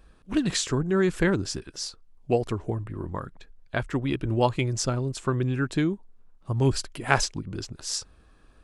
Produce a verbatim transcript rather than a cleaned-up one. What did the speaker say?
"What an extraordinary affair this is," Walter Hornby remarked, after we had been walking in silence for a minute or two. "A most ghastly business."